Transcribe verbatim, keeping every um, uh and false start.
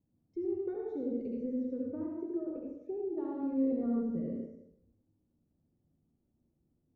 Two approaches exist for practical extreme value analysis.